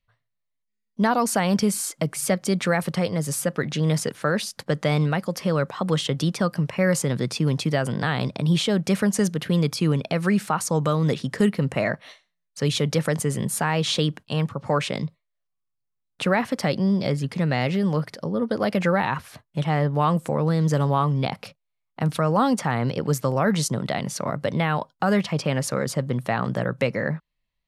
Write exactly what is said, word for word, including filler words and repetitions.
Not all scientists accepted Giraffatitan as a separate genus at first, but then Michael Taylor published a detailed comparison of the two in two thousand nine, and he showed differences between the two in every fossil bone that he could compare. So he showed differences in size, shape, and proportion. Giraffatitan, as you can imagine, looked a little bit like a giraffe. It had long forelimbs and a long neck. And for a long time, it was the largest known dinosaur, but now other titanosaurs have been found that are bigger.